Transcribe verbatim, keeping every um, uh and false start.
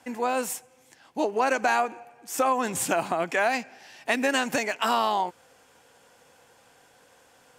was, well, what about so-and-so, okay? And then I'm thinking, oh,